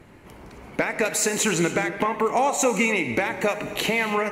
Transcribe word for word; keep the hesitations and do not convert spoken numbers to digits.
Backup sensors in the back bumper. Also getting a backup camera